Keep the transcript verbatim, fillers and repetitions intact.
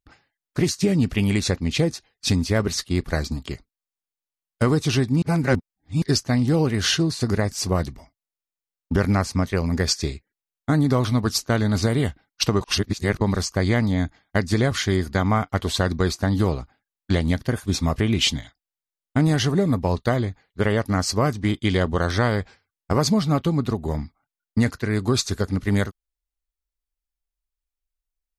Крестьяне принялись отмечать сентябрьские праздники. В эти же дни Сандра и Эстаньол решил сыграть свадьбу. Бернат смотрел на гостей. Они, должно быть, стали на заре, чтобы кушать терпом расстояние, отделявшее их дома от усадьбы Эстаньола, для некоторых весьма приличное. Они оживленно болтали, вероятно, о свадьбе или об урожае, а, возможно, о том и другом. Некоторые гости, как, например,